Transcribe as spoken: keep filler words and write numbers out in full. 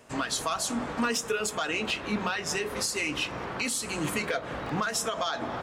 Mais fácil, mais transparente e mais eficiente. Isso significa mais trabalho,